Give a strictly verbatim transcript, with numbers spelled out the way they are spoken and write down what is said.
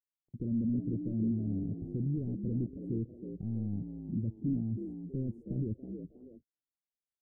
Metrikem přebírá produkci a začíná to stavět.